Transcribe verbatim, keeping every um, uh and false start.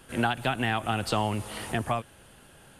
not gotten out on its own and probably